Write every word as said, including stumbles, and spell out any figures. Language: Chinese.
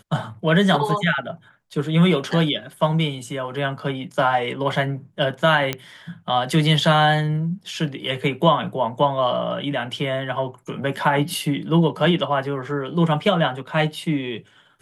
我是讲自驾哦，的，就是因为有车也方便一些，我这样可以在洛杉呃在啊、旧金山市里也可以逛一逛，逛个一两天，然后准备开去，如果可以的话，就是路上漂亮就开去